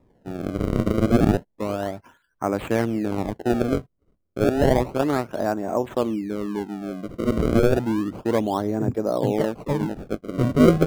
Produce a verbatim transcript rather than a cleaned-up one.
علشان اكون عشان يعني اوصل لصورة معينة كده او